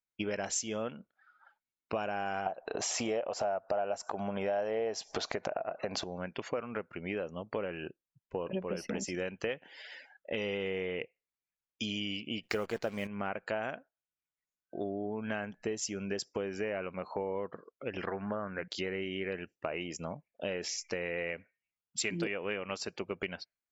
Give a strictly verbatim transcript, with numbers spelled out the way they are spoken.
liberación para, sí, o sea, para las comunidades pues que en su momento fueron reprimidas, ¿no? Por el, por, por el presidente. Eh, y, y creo que también marca un antes y un después de a lo mejor el rumbo donde quiere ir el país, ¿no? Este, siento yo, yo no sé, ¿tú qué opinas?